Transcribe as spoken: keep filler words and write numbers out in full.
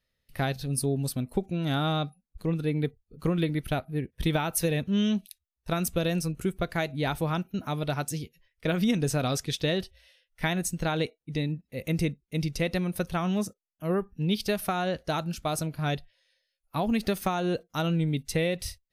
und so muss man gucken, ja, grundlegende, grundlegende Pri Privatsphäre, mh, Transparenz und Prüfbarkeit, ja, vorhanden, aber da hat sich Gravierendes herausgestellt. Keine zentrale Ident Entität, der man vertrauen muss, nicht der Fall. Datensparsamkeit, auch nicht der Fall. Anonymität,